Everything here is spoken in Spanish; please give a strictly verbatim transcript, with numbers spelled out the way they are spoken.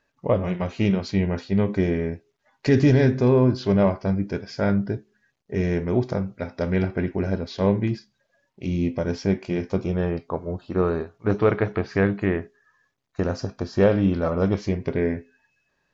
Bueno, imagino, sí, imagino que, que tiene de todo y suena bastante interesante. Eh, me gustan las- también las películas de los zombies y parece que esto tiene como un giro de, de tuerca especial que, que la hace especial y la verdad que siempre